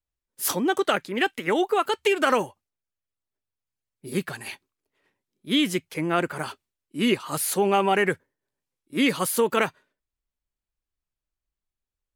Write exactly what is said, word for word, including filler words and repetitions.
そんなことは君だってよくわかっているだろう。いいかね。いい実験があるからいい発想が生まれる。いい発想から